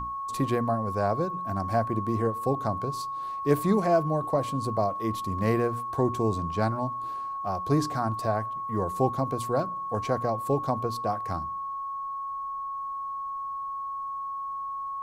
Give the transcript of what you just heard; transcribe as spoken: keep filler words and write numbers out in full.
T J Martin with Avid, and I'm happy to be here at Full Compass. If you have more questions about H D Native, Pro Tools in general, uh, please contact your Full Compass rep or check out full compass dot com.